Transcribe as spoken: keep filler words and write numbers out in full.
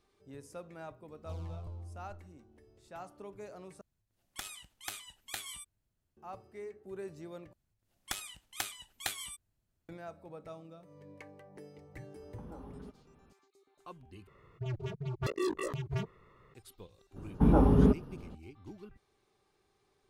ये सब मैं आपको बताऊंगा। साथ ही शास्त्रों के अनुसार आपके पूरे जीवन को मैं आपको बताऊंगा। अब देख एक्सपर्ट देखने के लिए गूगल